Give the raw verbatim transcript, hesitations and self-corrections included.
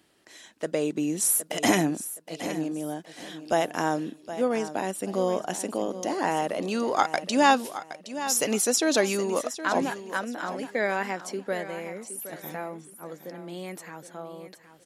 the babies, the babies aka me and Mila, but um, you were raised by a single a single dad, and you are. Do you have do you have any sisters? Are you? I'm the, I'm the only girl. I have two brothers, okay. So I was in a man's household.